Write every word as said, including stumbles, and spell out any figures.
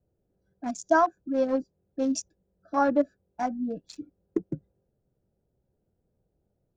by South Wales-based Cardiff Aviation.